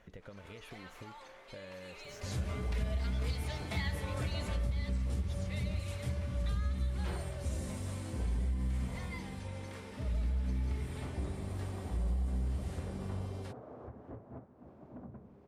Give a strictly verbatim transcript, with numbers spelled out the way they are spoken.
était comme réchauffé. Euh,